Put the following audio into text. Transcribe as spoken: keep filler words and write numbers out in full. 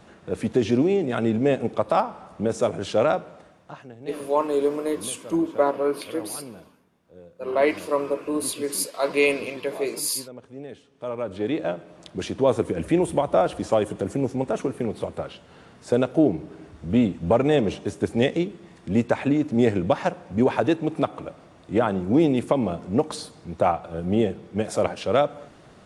في تجروين يعني الماء انقطع، الماء صالح للشراب. احنا هنا if one illuminates two parallel strips, the light from the two slits again interface. إذا ما خديناش قرارات جريئة باش يتواصل في ألفين وسبعطاش في صيف ألفين وثمانطاش وألفين وتسعطاش، سنقوم ببرنامج استثنائي لتحلية مياه البحر بوحدات متنقلة، يعني وين يفما نقص نتاع مياه ماء صالح الشراب